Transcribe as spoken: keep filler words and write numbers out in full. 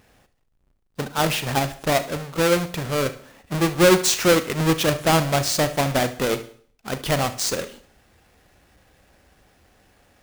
then I should have thought of going to her in the great strait in which I found myself on that day, I cannot say.